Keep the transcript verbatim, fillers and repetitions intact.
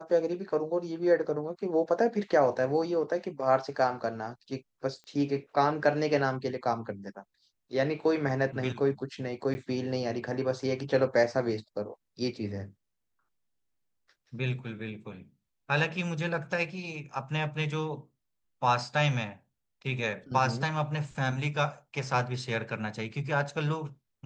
पे एग्री भी करूंगा और ये भी ऐड करूंगा कि वो पता है फिर क्या होता है, वो ये होता है कि बाहर से काम करना, कि बस ठीक है काम करने के नाम के लिए काम कर देता, यानी कोई मेहनत नहीं, कोई बिल्कुल। कुछ नहीं, कोई फील नहीं आ रही, खाली बस ये है कि चलो पैसा वेस्ट करो, ये चीज है। बिल्कुल बिल्कुल। हालांकि मुझे लगता है कि अपने अपने जो पास टाइम है, ठीक है, पास हम्म। टाइम अपने फैमिली का के साथ भी शेयर करना चाहिए, क्योंकि आजकल लोग